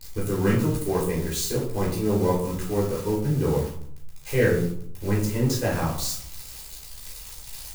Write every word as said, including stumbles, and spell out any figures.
With a wrinkled forefinger still pointing a welcome toward the open door, Harry went into the house.